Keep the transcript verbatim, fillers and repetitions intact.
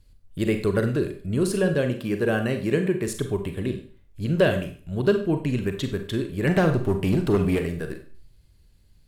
இதைத் தொடர்ந்து நியூசிலாந்து அணிக்கு எதிரான இரண்டு டெஸ்ட் போட்டிகளில் இந்த அணி முதல் போட்டியில் வெற்றி பெற்று இரண்டாவது போட்டியில் தோல்வியடைந்தது.